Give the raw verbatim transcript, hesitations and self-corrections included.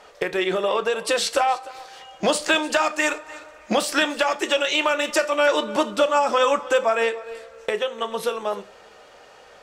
এটাই হলো ওদের চেষ্টা। মুসলিম জাতির মুসলিম জাতি যেন ঈমানী চেতনায় উদ্বুদ্ধ না হয়ে উঠতে পারে, এজন্য মুসলমান